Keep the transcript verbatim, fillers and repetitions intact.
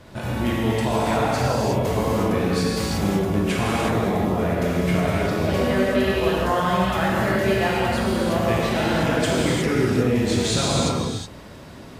We will talk out, tell what the program is. We've been trying to go away, and we try to therapy or drawing, art therapy, that was really what they That's what your thirty days of selling.